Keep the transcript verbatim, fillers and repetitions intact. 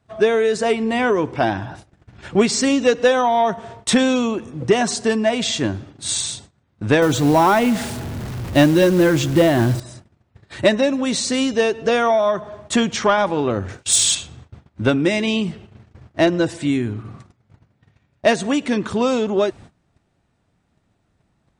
there is a narrow path. We see that there are two destinations. There's life and then there's death. And then we see that there are two travelers, the many and the few. As we conclude what